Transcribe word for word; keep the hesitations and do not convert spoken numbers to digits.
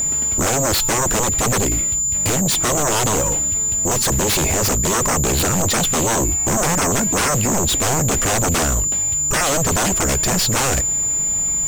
Wireless phone connectivity, and speller audio. Mitsubishi has a vehicle designed just for you, no matter what route you're inspired to travel down. Hurry in today for a test drive.